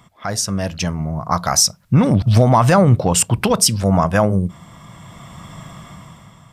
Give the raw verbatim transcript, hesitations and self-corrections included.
hai să mergem acasă. Nu, vom avea un cost, cu toții vom avea un